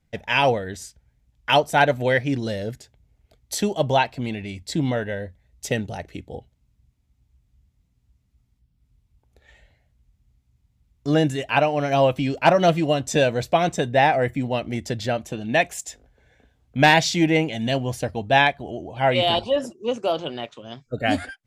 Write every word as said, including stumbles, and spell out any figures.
hours outside of where he lived to a black community to murder ten black people. Lindsay, I don't want to know if you, I don't know if you want to respond to that or if you want me to jump to the next mass shooting and then we'll circle back. How are you? Yeah, feeling? just just go to the next one. Okay.